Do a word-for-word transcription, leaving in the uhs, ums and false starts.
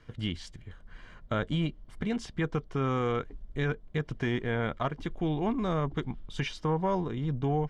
действиях. И, в принципе, этот, этот артикул, он существовал и до